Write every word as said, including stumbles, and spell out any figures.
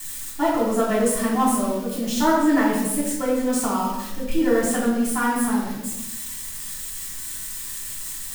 Michael was up by this time also, looking as sharp as a knife with six blades of a saw, but Peter suddenly signed silence.